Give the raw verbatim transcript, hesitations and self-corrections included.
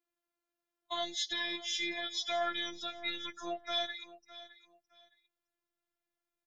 On stage, she had starred in the musical Betty.